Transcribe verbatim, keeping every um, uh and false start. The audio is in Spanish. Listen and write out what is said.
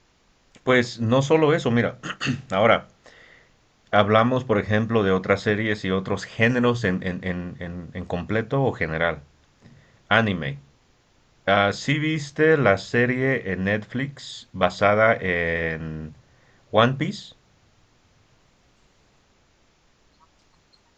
Pues no solo eso, mira, ahora hablamos, por ejemplo, de otras series y otros géneros en, en, en, en, en completo o general. Anime. Ah, ¿sí viste la serie en Netflix basada en One Piece?